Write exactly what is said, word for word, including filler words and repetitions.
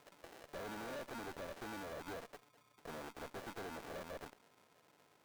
la denominada como Declaración de Nueva York, con el propósito de mejorar la